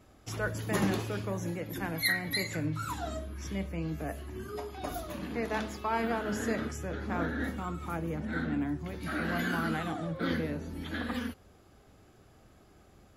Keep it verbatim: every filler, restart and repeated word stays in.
Start spinning in circles and getting kind of frantic and sniffing, but okay, that's five out of six that have gone potty after dinner. Waiting for one more, and I don't know who it is.